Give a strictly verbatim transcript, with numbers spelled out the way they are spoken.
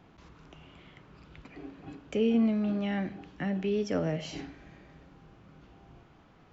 ты на меня обиделась